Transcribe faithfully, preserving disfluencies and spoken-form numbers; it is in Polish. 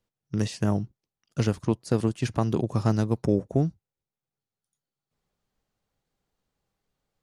Myślę, że wkrótce wrócisz pan do ukochanego pułku?